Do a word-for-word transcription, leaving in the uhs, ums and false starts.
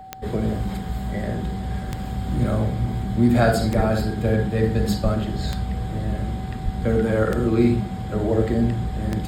put in. And, you know, we've had some guys that they've been sponges. And they're there early, they're working, and